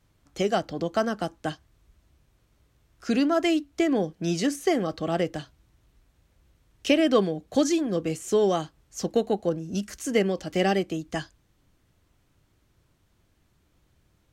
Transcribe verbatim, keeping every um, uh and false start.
手が届かなかった。車で行ってもにじゅっせんは取られた。けれども個人の別荘はそこここにいくつでも建てられていた。